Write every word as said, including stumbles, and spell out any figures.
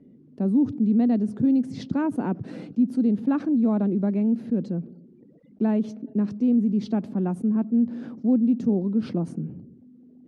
Da suchten die Männer des Königs die Straße ab, die zu den flachen Jordanübergängen führte. Gleich nachdem sie die Stadt verlassen hatten, wurden die Tore geschlossen.